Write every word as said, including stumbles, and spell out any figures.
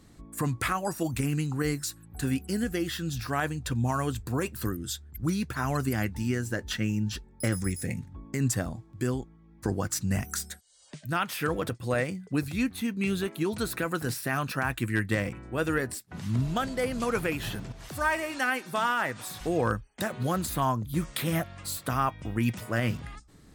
From powerful gaming rigs to the innovations driving tomorrow's breakthroughs, we power the ideas that change everything. Intel, built for what's next. Not sure what to play? With YouTube Music, you'll discover the soundtrack of your day, whether it's Monday motivation, Friday night vibes, or that one song you can't stop replaying.